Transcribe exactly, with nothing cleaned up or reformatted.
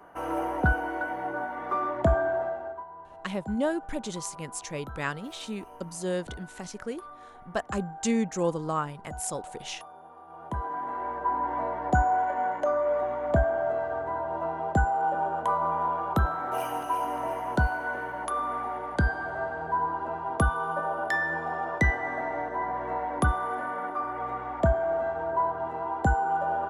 "I have no prejudice against trade brownie," she observed emphatically, "but I do draw the line at saltfish."